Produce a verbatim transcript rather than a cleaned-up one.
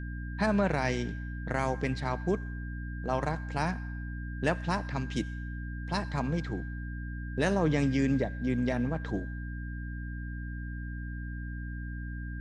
ถ้าเมื่อไรเราเป็นชาวพุทธเรารักพระแล้วพระทำผิดพระทำไม่ถูกและเรายังยืนหยัดยืนยันว่าถูก